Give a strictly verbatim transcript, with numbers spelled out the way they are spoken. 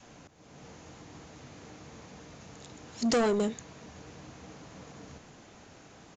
в доме